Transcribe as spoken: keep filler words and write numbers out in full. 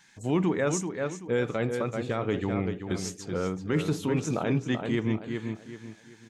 Obwohl du erst, Obwohl du erst äh, dreiundzwanzig Jahre jung bist, äh, möchtest du uns einen Einblick geben,